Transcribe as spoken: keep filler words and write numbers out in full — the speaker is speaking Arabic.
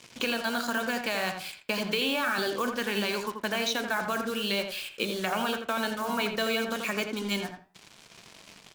مشكلة إن أنا أخرّجها ك كهدية على الorder اللي هيخرج، فده هيشجّع برضه ال العُملا بتوعنا إن هم يبدؤوا ياخدوا الحاجات مننا.